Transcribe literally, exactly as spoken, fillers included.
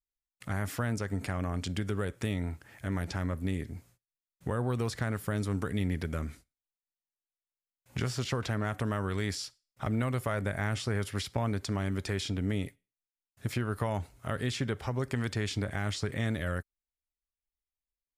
I have friends I can count on to do the right thing in my time of need. Where were those kind of friends when Brittany needed them? Just a short time after my release, I'm notified that Ashley has responded to my invitation to meet. If you recall, I issued a public invitation to Ashley and Eric.